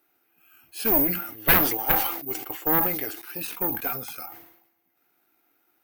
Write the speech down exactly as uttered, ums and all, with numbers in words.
Soon, Vaslav was performing as a principal dancer.